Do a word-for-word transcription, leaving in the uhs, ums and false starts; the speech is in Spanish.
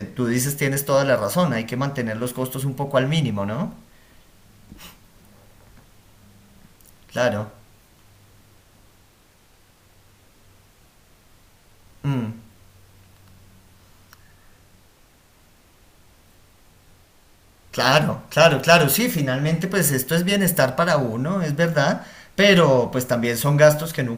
tú dices, tienes toda la razón, hay que mantener los costos un poco al mínimo, ¿no? Claro. Mm, claro, claro, claro, sí, finalmente pues esto es bienestar para uno, es verdad, pero pues también son gastos que nunca